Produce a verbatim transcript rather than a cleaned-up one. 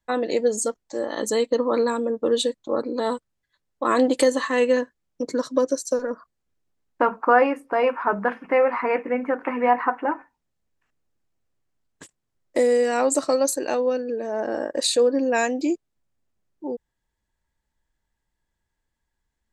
اعمل ايه بالظبط؟ اذاكر ولا اعمل بروجكت ولا؟ وعندي كذا حاجة، متلخبطة الصراحة. طب كويس. طيب حضرتي طيب الحاجات اللي انتي هتروحي بيها الحفلة؟ آه، عاوزة اخلص الاول آه، الشغل اللي عندي.